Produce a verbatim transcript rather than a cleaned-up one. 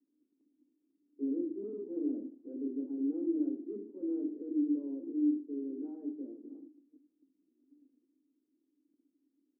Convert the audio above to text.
بهشون کند و به جهنم نزدیک کند الا این که نکردند.